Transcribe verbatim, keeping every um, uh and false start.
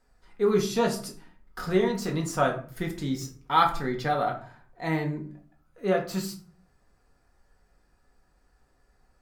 It was just clearance and inside fifties after each other. And yeah, just